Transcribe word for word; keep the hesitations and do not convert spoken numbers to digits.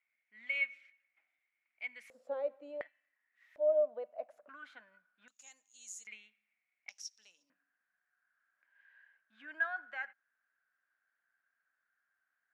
live in the society full with exclusion, you can easily explain. You know that